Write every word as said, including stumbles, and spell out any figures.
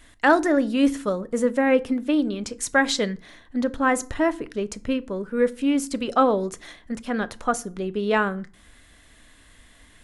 Elderly youthful is a very convenient expression, and applies perfectly to people who refuse to be old and cannot possibly be young.